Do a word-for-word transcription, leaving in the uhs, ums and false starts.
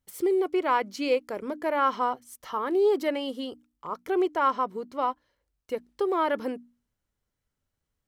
कस्मिन्नपि राज्ये कर्मकराः स्थानीयजनैः आक्रमिताः भूत्वा त्यक्तुम् आरभन्त।